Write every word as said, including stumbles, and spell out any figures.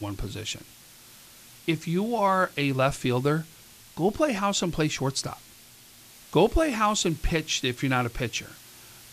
one position. If you are a left fielder, go play house and play shortstop. Go play house and pitch if you're not a pitcher.